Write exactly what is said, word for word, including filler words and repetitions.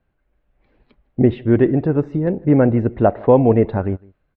Mich würde interessieren, wie man diese Plattform monetarisiert.